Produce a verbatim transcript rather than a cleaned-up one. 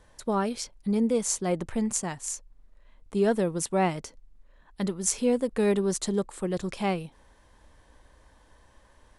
white, and in this lay the princess. The other was red, and it was here that Gerda was to look for little Kay.